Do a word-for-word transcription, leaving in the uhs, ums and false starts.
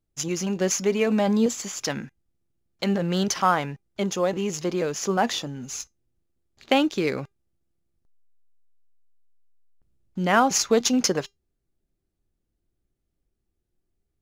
using this video menu system. In the meantime, enjoy these video selections. Thank you. Now switching to the